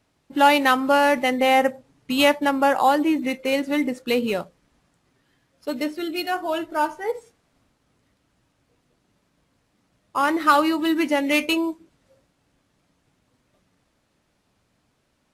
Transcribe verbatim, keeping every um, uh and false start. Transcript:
employee number, then their P F number, all these details will display here. So this will be the whole process on how you will be generating